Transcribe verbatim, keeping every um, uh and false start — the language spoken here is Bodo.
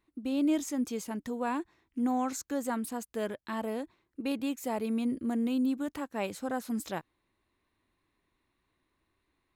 बे नेरसोनथि सानथौआ नर्स गोजाम सास्थोर आरो बेदिक जारिमिन मोन्नैनिबो थाखाय सरासनस्रा।